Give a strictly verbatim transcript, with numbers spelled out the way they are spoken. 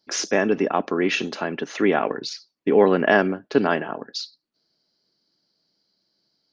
expanded the operation time to three hours, the Orlan M to nine hours.